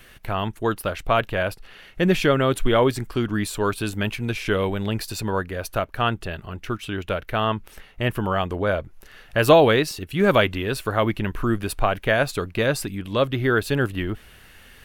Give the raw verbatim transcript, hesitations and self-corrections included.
com forward slash podcast. In the show notes, we always include resources, mention the show, and links to some of our guest top content on church leaders dot com and from around the web. As always, if you have ideas for how we can improve this podcast or guests that you'd love to hear us interview,